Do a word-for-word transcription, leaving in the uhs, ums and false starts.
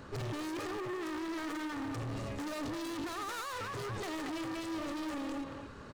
यही बात कहने